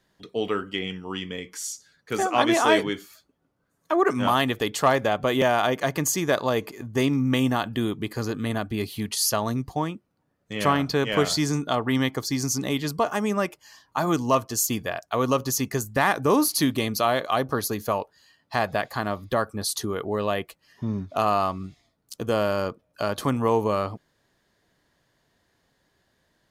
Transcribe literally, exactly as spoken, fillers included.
older game remakes, because yeah, obviously I mean, I, we've I wouldn't yeah. mind if they tried that, but yeah, I, I can see that like they may not do it because it may not be a huge selling point yeah, trying to yeah. push season a uh, remake of Seasons and Ages. But I mean, like I would love to see that. I would love to see, because that those two games I I personally felt had that kind of darkness to it, where like hmm. um the uh, Twin Rova